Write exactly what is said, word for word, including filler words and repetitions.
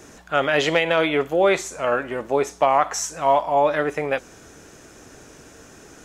Um, as you may know, your voice or your voice box, all, all everything that